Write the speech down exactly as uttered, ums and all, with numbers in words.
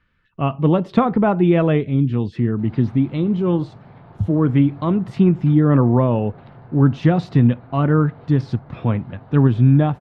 Uh, but let's talk about the L A Angels here, because the Angels, for the umpteenth year in a row, were just an utter disappointment. There was nothing